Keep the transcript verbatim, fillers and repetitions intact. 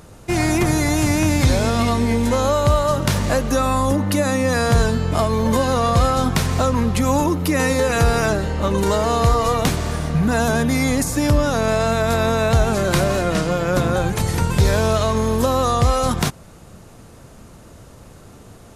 يا الله أدعوك يا الله أرجوك يا الله ما لي سواك يا الله.